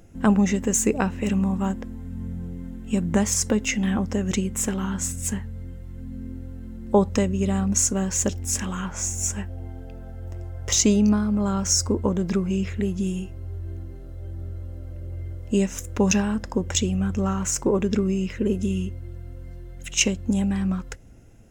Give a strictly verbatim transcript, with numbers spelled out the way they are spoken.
a můžete si afirmovat: je bezpečné otevřít se lásce. Otevírám své srdce lásce. Přijímám lásku od druhých lidí. Je v pořádku přijímat lásku od druhých lidí, včetně mé matky.